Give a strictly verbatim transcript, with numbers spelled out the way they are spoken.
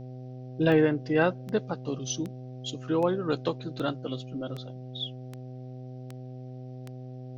La identidad de Patoruzú sufrió varios retoques durante los primeros años.